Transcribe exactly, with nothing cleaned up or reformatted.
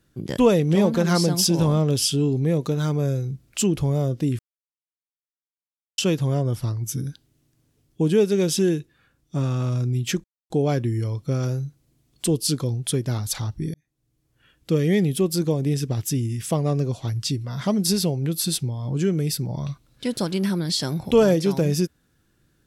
的，对，没有跟他们吃同样的食物，没有跟他们住同样的地方，睡同样的房子。我觉得这个是呃，你去国外旅游跟做志工最大的差别。对，因为你做志工一定是把自己放到那个环境嘛，他们吃什么我们就吃什么啊，我觉得没什么啊，就走进他们的生活。对，就等于是